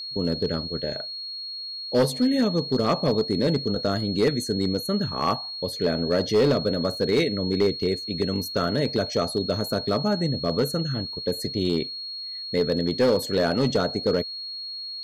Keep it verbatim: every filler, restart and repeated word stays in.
පුනදුරංගොඩ ඕස්ට්‍රේලියාව පුරා පවතින නිපුණතා හිඟය විසඳීම සඳහා ඕස්ට්‍රේලියානු රජය ලබන වසරේ නොමිලේ ටේෆ් ඉගෙනුම් ස්ථාන එක ලක්ෂ අසූ දහසක් ලබා දෙන බව සඳහන් කොට සිටී. මේ වන විට ඕස්ට්‍රේලියානු ජාතික